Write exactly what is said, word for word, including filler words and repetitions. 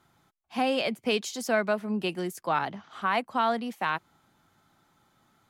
Hey, it's Paige DeSorbo from Giggly Squad. High quality facts